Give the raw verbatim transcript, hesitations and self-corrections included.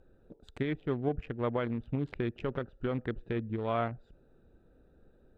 Скорее всего, в общеглобальном смысле, чё как с пленкой обстоят дела,